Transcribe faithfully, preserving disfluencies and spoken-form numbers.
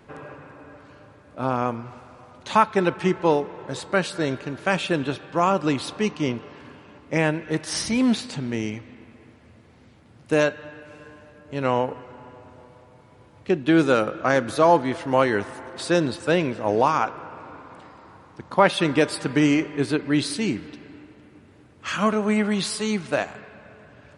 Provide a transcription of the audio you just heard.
um, talking to people, especially in confession, just broadly speaking, and it seems to me that, you know, you could do the I absolve you from all your th- sins things a lot. The question gets to be, is it received? How do we receive that?